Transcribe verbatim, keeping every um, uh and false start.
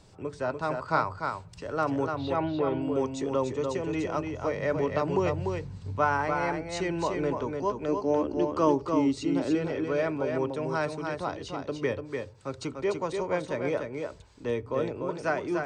Mức giá tham khảo sẽ là một trăm mười một triệu đồng cho chiếc ly Aqua E bốn tám mươi. Và anh em trên mọi miền Tổ quốc nếu có nhu cầu thì xin hãy liên hệ với em vào một trong hai số điện thoại trên tấm biển hoặc trực tiếp qua shop em trải nghiệm để có những mức giá ưu